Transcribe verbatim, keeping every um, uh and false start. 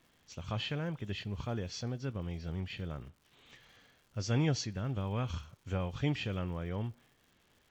ההצלחה שלהם כדי שנוכל ליישם את זה במיזמים שלנו. אז אני יוסי דן, והאורח והאורחים שלנו היום